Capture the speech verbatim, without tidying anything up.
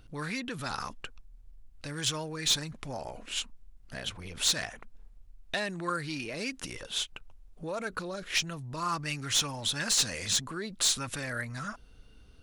Were he devout, there is always Saint Paul's, as we have said. And were he atheist, what a collection of Bob Ingersoll's essays greets the faring eye.